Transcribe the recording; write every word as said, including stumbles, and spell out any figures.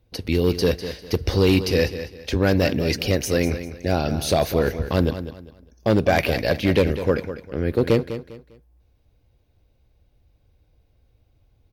to be able to to play to to run that noise canceling um, software on the on the back end after you're done recording. I'm like, okay.